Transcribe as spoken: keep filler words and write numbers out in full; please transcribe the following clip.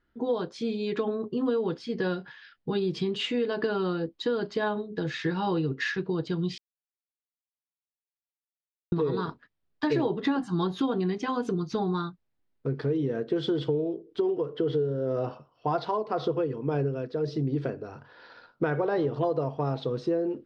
过记忆中，因为我记得我以前去那个浙江的时候有吃过江西麻对辣，但是对，我不知道怎么做，你能教我怎么做吗？呃，可以啊，就是从中国，就是华超，它是会有卖那个江西米粉的。买过来以后的话，首先